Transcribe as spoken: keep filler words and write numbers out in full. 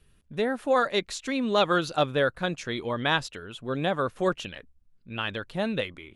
Therefore, extreme lovers of their country or masters were never fortunate, neither can they be.